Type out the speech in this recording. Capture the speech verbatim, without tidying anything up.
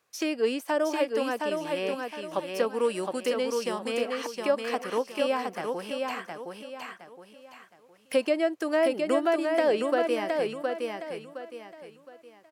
식의사로 활동하기 위해 활동하기 법적으로 위해 요구되는 법적으로 시험에 합격하도록 해야 한다고 했다. 백여 년 동안 로마린다 의과대학은